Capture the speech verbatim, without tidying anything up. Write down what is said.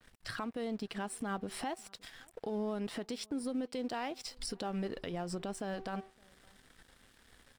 trampeln die Grasnarbe fest und verdichten somit den Deich, so damit, ja, sodass er dann